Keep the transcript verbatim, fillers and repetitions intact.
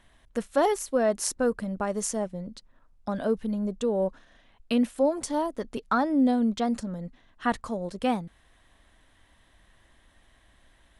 The first words spoken by the servant, on opening the door, informed her that the unknown gentleman had called again.